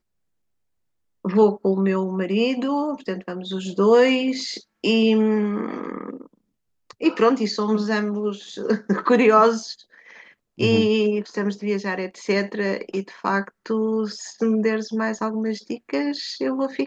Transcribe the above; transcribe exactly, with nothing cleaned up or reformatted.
Vou com o meu marido, portanto, vamos os dois e, e pronto, e somos ambos curiosos Uhum. e gostamos de viajar, etcétera. E de facto, se me deres mais algumas dicas, eu vou ficar.